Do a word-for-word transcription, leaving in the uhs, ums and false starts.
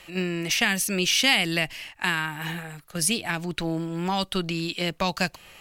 Mm, Charles Michel ha, così, ha avuto un moto di eh, poca